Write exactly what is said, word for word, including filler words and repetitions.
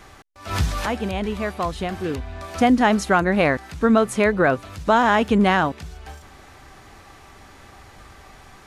Icon Anti-Hair Fall Shampoo. ten times stronger hair. Promotes hair growth. Buy Icon now.